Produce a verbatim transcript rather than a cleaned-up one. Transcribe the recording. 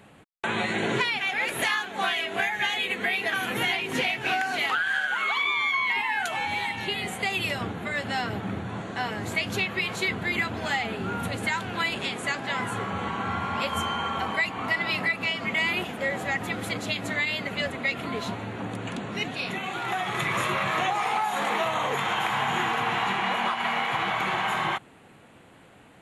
Hey, we're South Point. We're ready to bring home the state championship. Keene Stadium for the uh, state championship three double A between South Point and South Johnston. It's a great, going to be a great game today. There's about a ten percent chance of rain. The field's in great condition. Good game.